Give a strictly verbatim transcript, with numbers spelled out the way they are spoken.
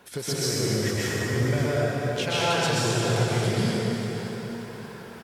Fiscally neutral. Chat.